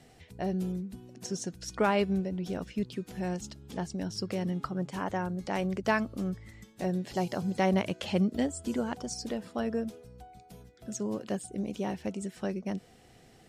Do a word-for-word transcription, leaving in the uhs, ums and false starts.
ähm, zu subscriben, wenn du hier auf YouTube hörst. Lass mir auch so gerne einen Kommentar da mit deinen Gedanken, ähm, vielleicht auch mit deiner Erkenntnis, die du hattest zu der Folge, so dass im Idealfall diese Folge ganz